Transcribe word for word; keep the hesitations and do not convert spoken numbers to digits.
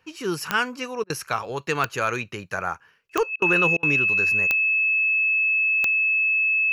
にじゅうさんじ頃ですか、大手町を歩いていたら、ひょっと上の方を見るとですね、